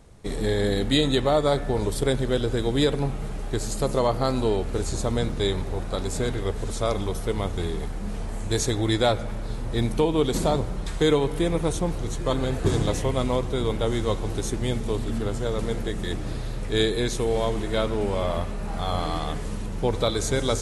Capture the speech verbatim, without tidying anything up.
Eh, bien llevada con los tres niveles de gobierno, que se está trabajando precisamente en fortalecer y reforzar los temas de, de seguridad en todo el estado. Pero tienes razón, principalmente en la zona norte, donde ha habido acontecimientos, desgraciadamente, que eh, eso ha obligado a, a fortalecer la